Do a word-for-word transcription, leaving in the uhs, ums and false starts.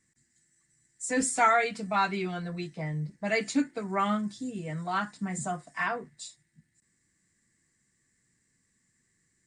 So sorry to bother you on the weekend, but I took the wrong key and locked myself out.